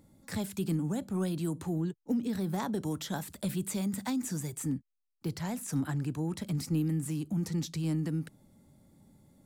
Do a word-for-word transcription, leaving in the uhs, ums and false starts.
kräftigen Web-Radio-Pool, um Ihre Werbebotschaft effizient einzusetzen. Details zum Angebot entnehmen Sie untenstehendem